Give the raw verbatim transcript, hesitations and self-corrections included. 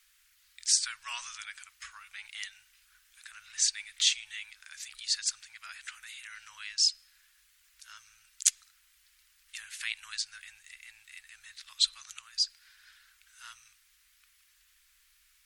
So rather than a kind of probing in, a kind of listening and tuning, I think you said something about trying to hear a noise, um, you know, faint noise in the in in, in amid lots of other noise. Um,